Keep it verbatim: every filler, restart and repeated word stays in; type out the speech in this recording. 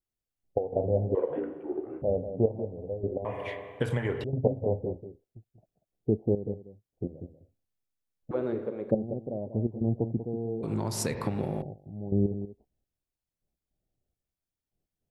O también eh, tiene es medio tiempo. Sí, sí, sí. Bueno, en mi camino de trabajo sí tiene un poquito, no sé, como muy